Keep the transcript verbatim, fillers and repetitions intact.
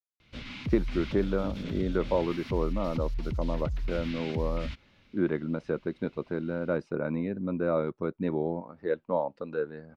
tiltro til i løpet av alle disse årene er at det kan ha vært noe uregelmessigheter knyttet til reiseregninger, men det er jo på et nivå helt noe annet enn det vi